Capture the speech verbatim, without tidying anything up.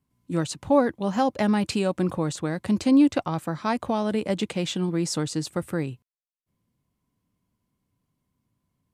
Your support will help M I T OpenCourseWare continue to offer high-quality educational resources for free.